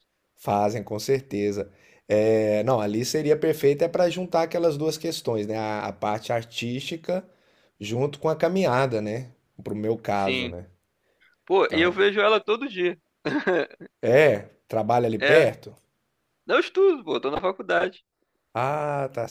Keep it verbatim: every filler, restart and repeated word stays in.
Fazem, com certeza. É, não, ali seria perfeito é para juntar aquelas duas questões, né? A, a parte artística junto com a caminhada, né? Pro meu caso, Sim. né? Pô, e eu Então, vejo ela todo dia. é, trabalha ali É. perto? Não estudo, pô, tô na faculdade. Ah, tá